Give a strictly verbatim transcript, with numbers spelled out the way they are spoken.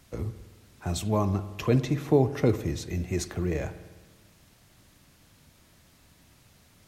has won twenty-four trophies in his career.